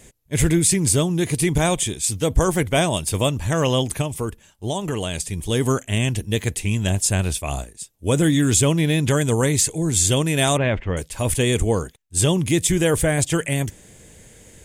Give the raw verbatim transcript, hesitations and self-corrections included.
Introducing Zone Nicotine Pouches, the perfect balance of unparalleled comfort, longer-lasting flavor, and nicotine that satisfies. Whether you're zoning in during the race or zoning out after a tough day at work, Zone gets you there faster and